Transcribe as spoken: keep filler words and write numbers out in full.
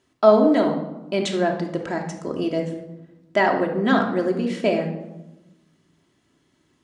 "Oh, no," interrupted the practical Edith. "That would not really be fair."